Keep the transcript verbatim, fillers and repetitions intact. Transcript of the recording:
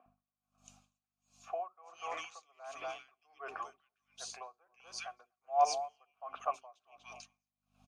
Four doors lead from the landing to two bedrooms, a closet, and a small but functional bathroom.